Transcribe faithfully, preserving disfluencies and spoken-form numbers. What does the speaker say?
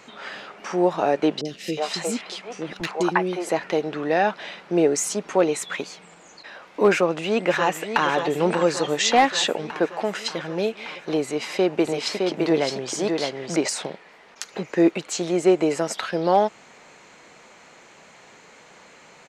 pour euh, des bienfaits physiques, pour atténuer certaines douleurs, mais aussi pour l'esprit. Aujourd'hui, grâce à de nombreuses recherches, on peut confirmer les effets bénéfiques de la musique, des sons. On peut utiliser des instruments